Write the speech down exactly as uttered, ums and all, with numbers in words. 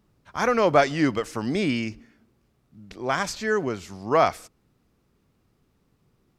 I don't know about you, but for me, last year was rough.